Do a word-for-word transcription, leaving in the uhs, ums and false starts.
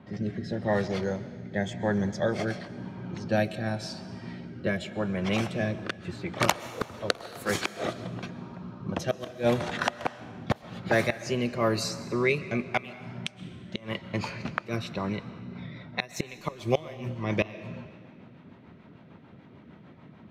Disney Pixar Cars logo, Dashboardman's artwork, this die cast, Dashboardman name tag, just a oh, frick. Mattel logo, back at Scenic Cars three, I mean, damn it, gosh darn it, at Scenic Cars one, my bad.